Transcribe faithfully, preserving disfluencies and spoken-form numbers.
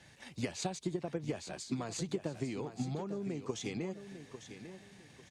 Για σας και για τα παιδιά σας. Μαζί και τα δύο, μόνο με είκοσι εννέα...